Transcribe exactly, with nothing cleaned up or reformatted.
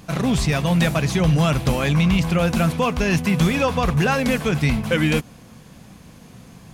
Rusia, donde apareció muerto el ministro de Transporte destituido por Vladimir Putin. Evidente.